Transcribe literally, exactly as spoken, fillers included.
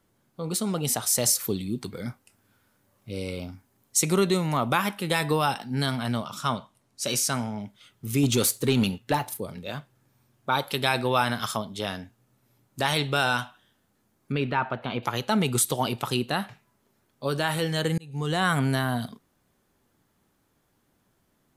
Kung gusto mong maging successful YouTuber, eh, siguro din mo mga, bakit ka gagawa ng ano, account sa isang video streaming platform, di ba? Bakit ka gagawa ng account dyan? Dahil ba may dapat kang ipakita, may gusto kang ipakita? O dahil narinig mo lang na